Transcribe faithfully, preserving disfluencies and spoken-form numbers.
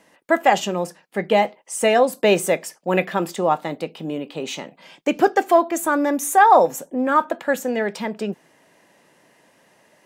Professionals forget sales basics when it comes to authentic communication. They put the focus on themselves, not the person they're attempting